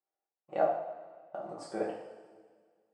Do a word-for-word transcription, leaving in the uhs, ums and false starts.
Yep, that looks good.